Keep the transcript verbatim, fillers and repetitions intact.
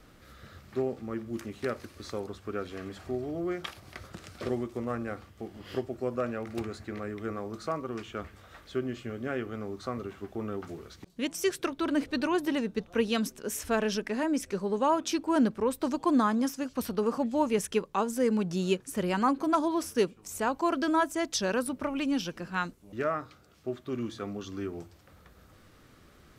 До майбутніх я підписав розпорядження міського голови про виконання, про покладання обов'язків на Євгена Олександровича. Сьогоднішнього дня Євген Олександрович виконує обов'язки. Від всіх структурних підрозділів і підприємств сфери ЖКГ міський голова очікує не просто виконання своїх посадових обов'язків, а взаємодії. Сергій Ананко наголосив, вся координація через управління ЖКГ. Я повторюся, можливо,